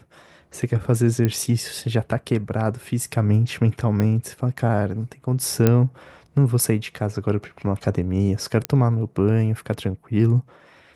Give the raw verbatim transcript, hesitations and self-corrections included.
Você quer fazer exercício, você já tá quebrado fisicamente, mentalmente. Você fala, cara, não tem condição. Não vou sair de casa agora pra ir pra uma academia. Só quero tomar meu banho, ficar tranquilo.